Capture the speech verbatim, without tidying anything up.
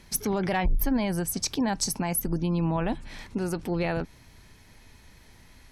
Стола граница не е за всички. Над шестнайсет години, моля да заповядат.